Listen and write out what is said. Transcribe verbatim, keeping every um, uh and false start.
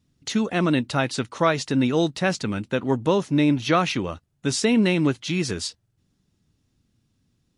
Two eminent types of Christ in the Old Testament that were both named Joshua, the same name with Jesus.